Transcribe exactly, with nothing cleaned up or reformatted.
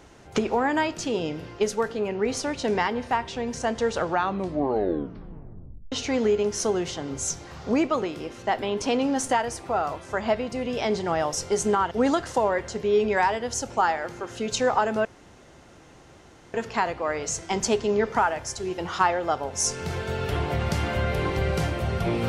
The Auronite team is working in research and manufacturing centers around the world. Industry-leading solutions. We believe that maintaining the status quo for heavy-duty engine oils is not. We look forward to being your additive supplier for future automotive categories and taking your products to even higher levels.